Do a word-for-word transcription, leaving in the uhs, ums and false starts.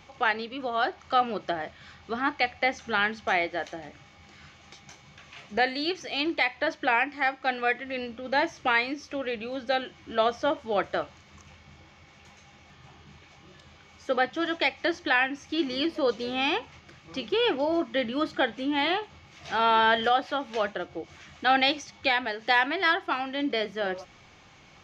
पानी भी बहुत कम होता है, वहाँ कैक्टस प्लांट्स पाया जाता है। The leaves in cactus plant have converted into the spines to reduce the loss of water. So बच्चों, जो कैक्टस प्लांट्स की लीव्स होती हैं, ठीक है, वो रिड्यूस करती हैं लॉस ऑफ वाटर को। Now next, camel camel are found in desserts.